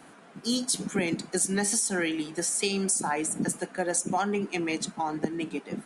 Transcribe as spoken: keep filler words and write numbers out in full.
Each print is necessarily the same size as the corresponding image on the negative.